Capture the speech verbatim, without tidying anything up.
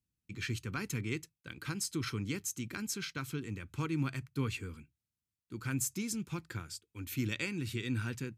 die Geschichte weitergeht, dann kannst du schon jetzt die ganze Staffel in der Podimo-App durchhören. Du kannst diesen Podcast und viele ähnliche Inhalte